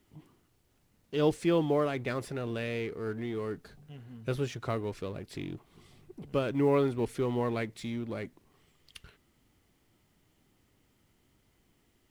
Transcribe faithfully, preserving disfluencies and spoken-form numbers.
it'll feel more like downtown L A or New York. Mm-hmm. That's what Chicago will feel like to you. But New Orleans will feel more like to you like